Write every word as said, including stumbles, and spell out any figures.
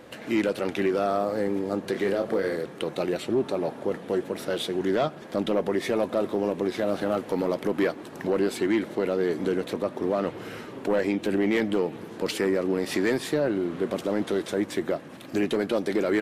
Y la tranquilidad en Antequera, pues total y absoluta. Los cuerpos y fuerzas de seguridad, tanto la Policía Local como la Policía Nacional, como la propia Guardia Civil fuera de, de nuestro casco urbano, pues interviniendo por si hay alguna incidencia. El Departamento de Estadística del Ayuntamiento de Antequera